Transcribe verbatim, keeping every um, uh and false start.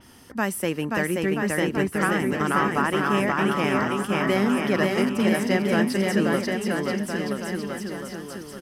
By saving thirty-three percent with Prime on all body care and care. Then get a fifteen step bunch of tulips.